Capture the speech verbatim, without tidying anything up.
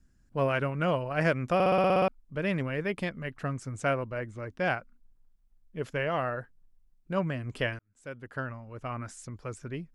Well, I don't know. I hadn't thought. But anyway, they can't make trunks and saddlebags like that. If they are, no man can, said the colonel with honest simplicity.